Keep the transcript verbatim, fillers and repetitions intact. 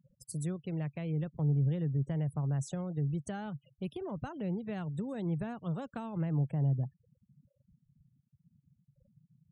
Studio Kim Lacaille est là pour nous livrer le bulletin d'information de huit heures. Et Kim, on parle d'un hiver doux, un hiver record même au Canada.